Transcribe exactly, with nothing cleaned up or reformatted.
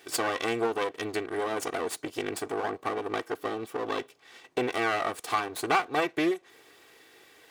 so I angled it and didn't realize that I was speaking into the wrong part of the microphone for, like, an era of time. So that might be